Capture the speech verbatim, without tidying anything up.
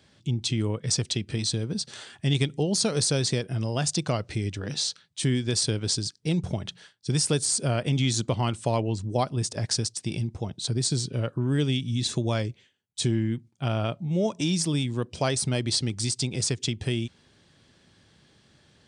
into your S F T P service. And you can also associate an elastic I P address to the service's endpoint. So this lets uh, end users behind firewalls whitelist access to the endpoint. So this is a really useful way to uh, more easily replace maybe some existing S F T P